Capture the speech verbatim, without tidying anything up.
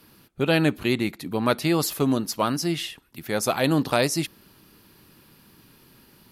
Hört eine Predigt über Matthäus fünfundzwanzig, die Verse einunddreißig